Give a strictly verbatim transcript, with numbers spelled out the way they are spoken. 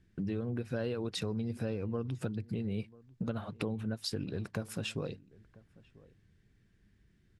ديونج فايق وتشاوميني فايق برضه، فالاتنين ايه ممكن احطهم في نفس ال- الكفة شوية.